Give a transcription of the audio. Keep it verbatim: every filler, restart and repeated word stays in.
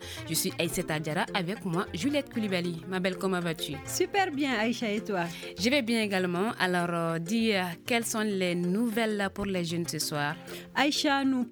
Je suis Aïssata Diarra avec moi, Juliette Koulibaly. Ma belle, comment vas-tu? Super bien, Aïcha, et toi? Je vais bien également. Alors, euh, dis, euh, quelles sont les nouvelles pour les jeunes ce soir? Aïcha, nous